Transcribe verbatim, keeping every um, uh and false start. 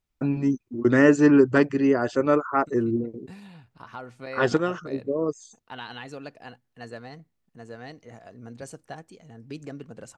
عني ونازل بجري عشان الحق ال... حرفيا عشان الحق حرفيا. الباص. انا انا عايز اقول لك، انا انا زمان، انا زمان المدرسه بتاعتي، انا البيت جنب المدرسه